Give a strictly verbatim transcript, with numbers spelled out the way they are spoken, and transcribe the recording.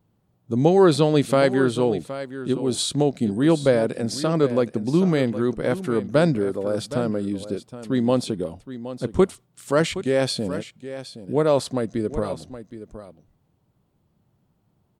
The mower is only five years old. It was smoking real bad and sounded like the Blue Man Group after a bender the last time I used it, three months ago. I put fresh gas in it. What else might be the problem?